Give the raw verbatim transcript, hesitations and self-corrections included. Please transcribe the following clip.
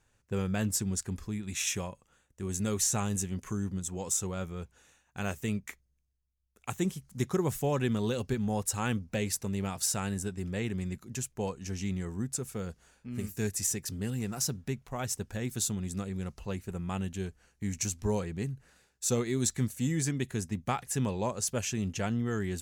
The momentum was completely shot. There was no signs of improvements whatsoever. And I think I think he, they could have afforded him a little bit more time based on the amount of signings that they made. I mean, they just bought Jorginho Ruta for, mm. I think, thirty-six million. That's a big price to pay for someone who's not even going to play for the manager who's just brought him in. So it was confusing because they backed him a lot, especially in January as